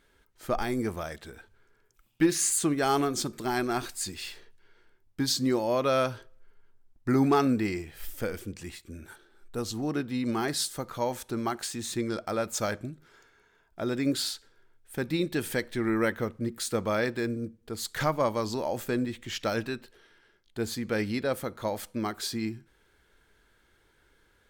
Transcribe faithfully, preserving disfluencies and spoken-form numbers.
für Eingeweihte. Bis zum Jahr neunzehnhundertdreiundachtzig, bis New Order Blue Monday veröffentlichten. Das wurde die meistverkaufte Maxi-Single aller Zeiten. Allerdings verdiente Factory Record nichts dabei, denn das Cover war so aufwendig gestaltet, dass sie bei jeder verkauften Maxi